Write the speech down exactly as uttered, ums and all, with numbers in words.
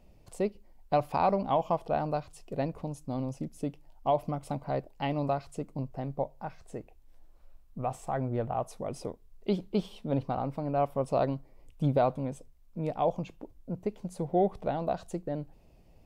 Erfahrung auch auf dreiundachtzig, Rennkunst neunundsiebzig, Aufmerksamkeit einundachtzig und Tempo achtzig. Was sagen wir dazu? Also ich, ich wenn ich mal anfangen darf, würde sagen, die Wertung ist mir auch ein, ein Ticken zu hoch, dreiundachtzig, denn